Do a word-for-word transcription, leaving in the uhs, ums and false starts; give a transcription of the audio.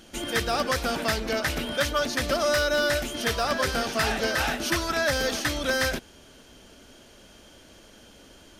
شدا با تفنگ دشمن شجاره شدا با تفنگ شوره شوره